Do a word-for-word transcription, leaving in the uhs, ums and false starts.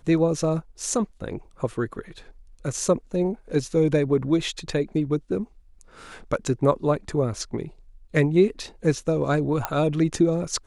There was a something of regret, a something as though they would wish to take me with them, but did not like to ask me, and yet as though I were hardly to ask